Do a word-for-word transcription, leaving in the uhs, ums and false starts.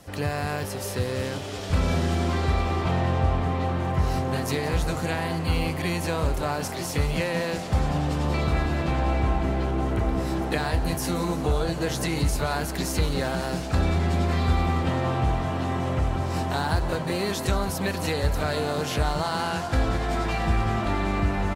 Клятие всех, надежду храни, грядет воскресенье. В пятницу боль, дождись воскресенья. От побежден в смерти твое жало.